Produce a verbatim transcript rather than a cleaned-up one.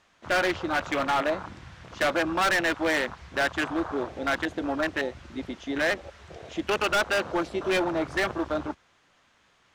tare și naționale și avem mare nevoie de acest lucru în aceste momente dificile și totodată constituie un exemplu pentru